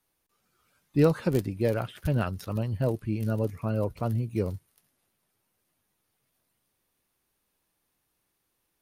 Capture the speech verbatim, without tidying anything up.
Diolch hefyd i Gerallt Pennant am ein helpu i nabod rhai o'r planhigion